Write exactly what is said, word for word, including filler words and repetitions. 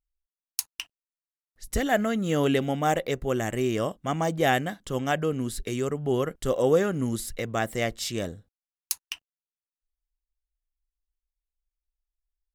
Stella nonyiewo olemo mar apple ariyo ma majan to ong'ado nus e yor bor to oweyo nus e bathe achiel.